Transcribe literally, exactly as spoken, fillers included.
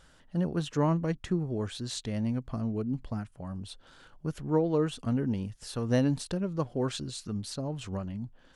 and it was drawn by two horses standing upon wooden platforms with rollers underneath, so that instead of the horses themselves running,